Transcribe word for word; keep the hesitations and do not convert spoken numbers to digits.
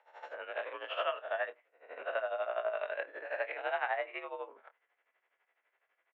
عادي